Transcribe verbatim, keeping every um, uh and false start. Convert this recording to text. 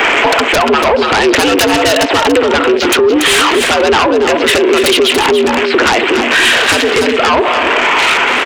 dafür auch mal rausfallen kann. Und dann hat er erstmal andere Sachen zu tun, und zwar seine Augen zu finden und dich nicht mehr anzugreifen. Hattet ihr das auch?